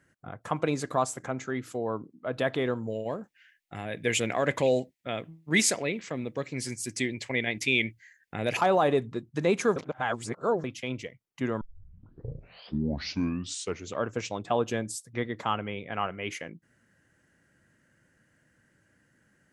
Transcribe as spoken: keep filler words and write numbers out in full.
uh, companies across the country for a decade or more. Uh, there's an article uh, recently from the Brookings Institute in twenty nineteen uh, that highlighted the, the nature of the patterns that are early changing due to forces such as artificial intelligence, the gig economy, and automation.